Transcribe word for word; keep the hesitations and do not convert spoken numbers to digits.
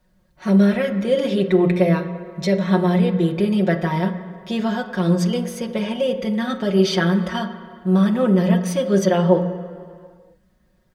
हमारा दिल ही टूट गया जब हमारे बेटे ने बताया कि वह काउंसलिंग से पहले इतना परेशान था मानो नरक से गुजरा हो।